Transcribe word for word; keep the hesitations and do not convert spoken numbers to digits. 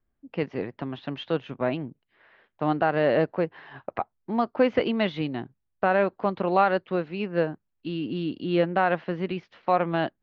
Quer dizer, então, mas estamos todos bem? Estão a andar a, a coi- Opá, uma coisa, imagina, estar a controlar a tua vida e, e, e andar a fazer isso de forma